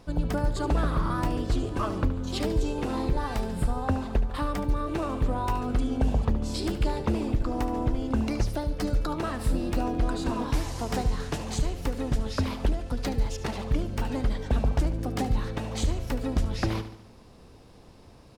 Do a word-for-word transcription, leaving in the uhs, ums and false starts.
When you perch on my I G, I'm changing my life, oh. How my mama proud in me, she got me going. This fan took on my freedom, cause I'm a hit for Bella. Straight for the one side, you're good jealous, got a deep banana. I'm a bit for Bella, straight for the one side.